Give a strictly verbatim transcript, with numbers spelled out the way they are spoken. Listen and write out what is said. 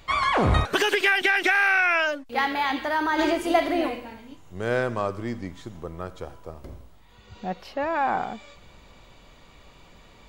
क्या मैं अंतरा माली जैसी लग रही हूँ? मैं माधुरी दीक्षित बनना चाहता हूँ। अच्छा,